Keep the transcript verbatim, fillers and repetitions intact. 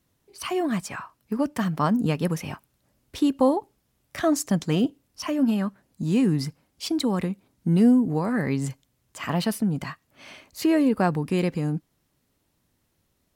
사용하죠. 이것도 한번 이야기해 보세요. People constantly 사용해요. use 신조어를 new words. 잘하셨습니다. 수요일과 목요일에 배운